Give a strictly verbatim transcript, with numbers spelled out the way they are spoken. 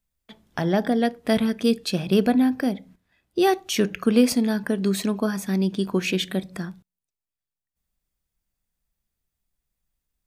अलग अलग तरह के चेहरे बनाकर या चुटकुले सुनाकर दूसरों को हंसाने की कोशिश करता।